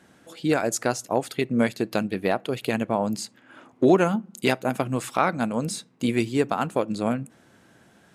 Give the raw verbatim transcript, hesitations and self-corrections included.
hier als Gast auftreten möchtet, dann bewerbt euch gerne bei uns. Oder ihr habt einfach nur Fragen an uns, die wir hier beantworten sollen.